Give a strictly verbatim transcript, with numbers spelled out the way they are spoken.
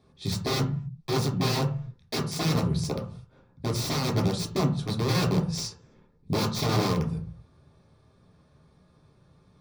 She stood, as it were, outside of herself, outside that her speech was miraculous, yet shallow of them.